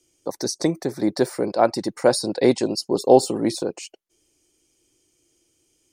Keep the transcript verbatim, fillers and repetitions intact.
of distinctively different antidepressant agents was also researched.